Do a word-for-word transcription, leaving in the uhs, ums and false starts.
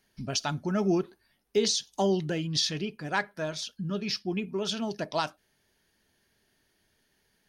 bastant conegut és el d'inserir caràcters no disponibles en el teclat.